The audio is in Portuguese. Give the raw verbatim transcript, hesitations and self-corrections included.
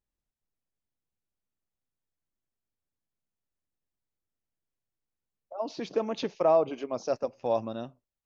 É um sistema antifraude, de uma certa forma, né?